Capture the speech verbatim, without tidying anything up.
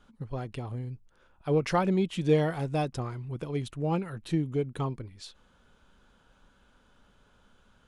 replied Calhoun. I will try to meet you there at that time with at least one or two good companies.